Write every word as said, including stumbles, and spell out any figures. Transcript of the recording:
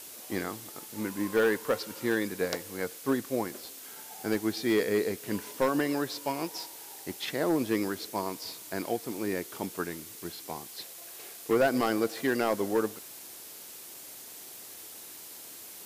You know, I'm going to be very Presbyterian today. We have three points. I think we see a, a confirming response, a challenging response, and ultimately a comforting response. With that in mind, let's hear now the word of God.